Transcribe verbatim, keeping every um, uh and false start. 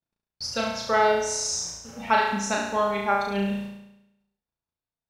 Stone Express had a consent form, you have to